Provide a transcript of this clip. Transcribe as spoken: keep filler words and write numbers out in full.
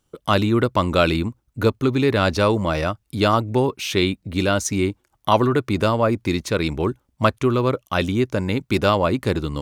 അലിയുടെ പങ്കാളിയും ഖപ്ലുവിലെ രാജാവുമായ യാബ്ഗോ ഷെയ് ഗിലാസിയെ അവളുടെ പിതാവായി തിരിച്ചറിയുമ്പോൾ മറ്റുള്ളവർ അലിയെത്തന്നെ പിതാവായി കരുതുന്നു.